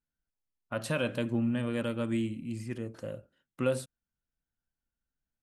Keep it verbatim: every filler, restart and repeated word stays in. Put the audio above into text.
अच्छा रहता है, घूमने वगैरह का भी इजी रहता है। प्लस